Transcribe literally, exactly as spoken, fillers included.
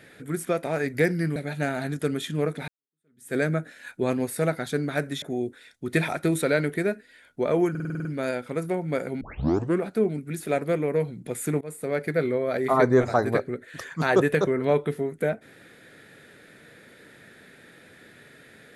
البوليس بقى اتع- اتجنن، طب احنا هنفضل ماشيين وراك لحد ما توصل بالسلامه، وهنوصلك عشان ما حدش و... وتلحق توصل يعني وكده. واول ما خلاص بقى هم هم العربيه لوحدهم، البوليس في العربيه اللي وراهم، بص له بصه بقى كده اللي هو اي قعد خدمه، انا يضحك عديتك بقى. و... عديتك والموقف وبتاع.